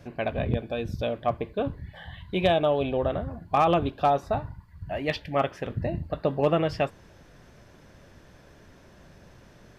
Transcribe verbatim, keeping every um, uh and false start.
ಪೆಡಗಾಗಿ ಅಂತ is topic. ಈಗ ನಾವು ಇಲ್ಲಿ ನೋಡೋಣ ಬಾಲ ವಿಕಾಸ ಎಷ್ಟು ಮಾರ್ಕ್ಸ್ ಇರುತ್ತೆ ಮತ್ತು ಬೋಧನಾ ಶಾಸ್ತ್ರ